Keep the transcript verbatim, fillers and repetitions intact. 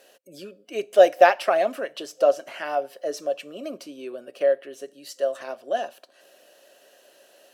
you it like that triumvirate just doesn't have as much meaning to you in the characters that you still have left.